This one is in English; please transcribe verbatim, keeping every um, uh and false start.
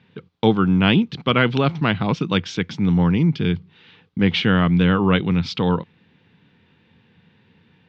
overnight, but I've left my house at like six in the morning to make sure I'm there right when a store